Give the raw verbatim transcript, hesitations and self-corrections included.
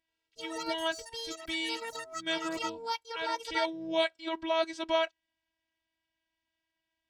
You want to be memorable. I don't care what your blog is about.